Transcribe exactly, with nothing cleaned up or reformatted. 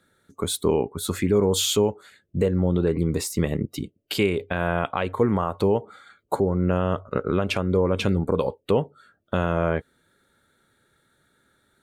questo, questo filo rosso del mondo degli investimenti che eh, hai colmato con lanciando, lanciando un prodotto eh,